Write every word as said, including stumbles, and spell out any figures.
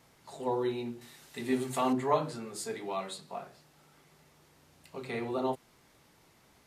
chlorine. They've even found drugs in the city water supplies. Okay, well then I'll